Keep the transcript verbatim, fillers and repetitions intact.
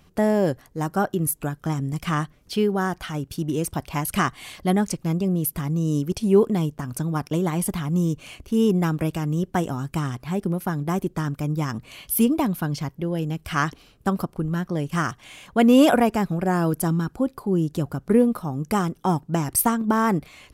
Twitter แล้วก็ Instagram นะคะชื่อว่า Thai พี บี เอส Podcast ค่ะแล้วนอกจากนั้นยังมีสถานีวิทยุในต่างจังหวัดหลายๆสถานีที่นำรายการนี้ไปออกอากาศให้คุณผู้ฟังได้ติดตามกันอย่างเสียงดังฟังชัดด้วยนะคะต้องขอบคุณมากเลยค่ะวันนี้รายการของเราจะมาพูดคุยเกี่ยวกับเรื่องของการออกแบบสร้างบ้าน